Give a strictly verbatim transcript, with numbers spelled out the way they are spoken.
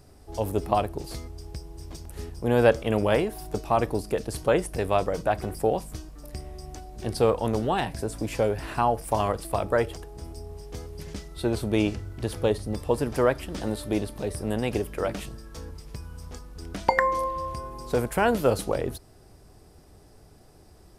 of the particles. We know that in a wave, the particles get displaced, they vibrate back and forth. And so on the y-axis, we show how far it's vibrated. So this will be displaced in the positive direction, and this will be displaced in the negative direction. So for transverse waves,